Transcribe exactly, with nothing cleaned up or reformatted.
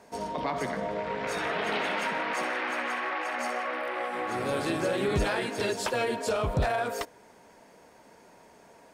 of Africa. This is the United States of Africa.